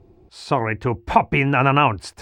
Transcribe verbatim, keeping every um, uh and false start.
Sorry to pop in unannounced.